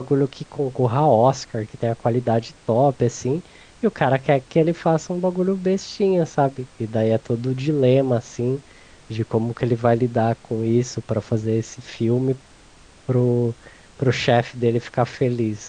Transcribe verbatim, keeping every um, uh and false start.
bagulho que concorra a Oscar, que tem a qualidade top, assim, e o cara quer que ele faça um bagulho bestinha, sabe? E daí é todo o dilema, assim, de como que ele vai lidar com isso pra fazer esse filme pro, pro chefe dele ficar feliz.